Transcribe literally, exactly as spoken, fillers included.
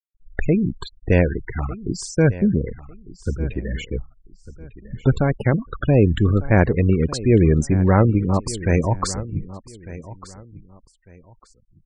"Paint, dairy colours, certainly," admitted Ashley. "But I cannot claim to have had any experience in rounding up stray oxen."